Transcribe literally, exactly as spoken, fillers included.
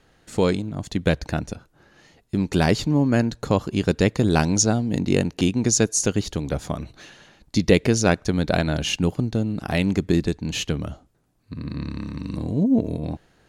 vor ihnen auf die Bettkante. Im gleichen Moment kroch ihre Decke langsam in die entgegengesetzte Richtung davon. Die Decke sagte mit einer schnurrenden, eingebildeten Stimme: »Oh.«